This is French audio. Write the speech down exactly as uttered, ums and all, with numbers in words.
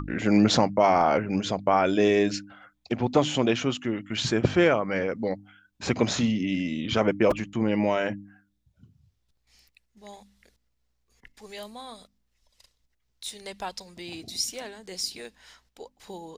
je ne me sens pas, je ne me sens pas à l'aise. Et pourtant, ce sont des choses que, que je sais faire, mais bon, c'est comme si j'avais perdu tous mes moyens. Bon, premièrement, tu n'es pas tombé du ciel, hein, des cieux pour, pour